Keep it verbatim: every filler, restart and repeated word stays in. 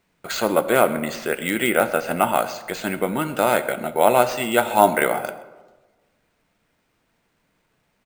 Tahaks olla peaminister Jüri Ratase nahas, kes on juba mõnda aega nagu alasi ja haamri vahel.